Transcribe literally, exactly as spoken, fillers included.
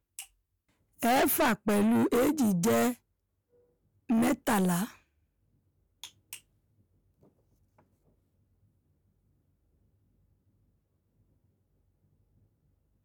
Ẹ̀fà pẹ̀lú èjì jẹ́ mẹ́tàlá.